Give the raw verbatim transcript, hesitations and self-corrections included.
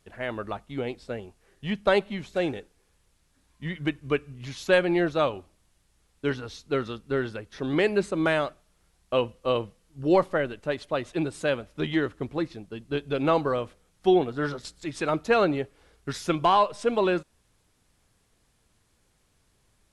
hammered like you ain't seen. You think you've seen it, you, but but you're seven years old. There's a there's a there's a tremendous amount of of warfare that takes place in the seventh, the year of completion, the the, the number of fullness. There's a, he said, I'm telling you, there's symbol, symbolism.